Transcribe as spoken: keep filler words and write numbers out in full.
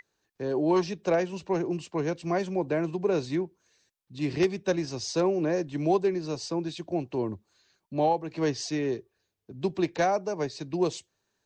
é, hoje traz uns, um dos projetos mais modernos do Brasil de revitalização, né, de modernização desse contorno. Uma obra que vai ser duplicada, vai ser duas